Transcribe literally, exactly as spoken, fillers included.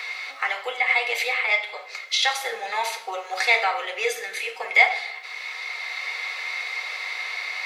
على كل حاجة في حياتكم. الشخص المنافق والمخادع واللي بيظلم فيكم ده